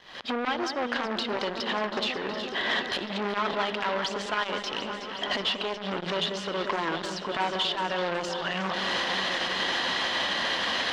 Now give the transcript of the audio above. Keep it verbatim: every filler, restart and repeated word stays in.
You might as well come to it and tell the truth, that you do not like our society. And she gave him a vicious little glance without a shadow of a smile.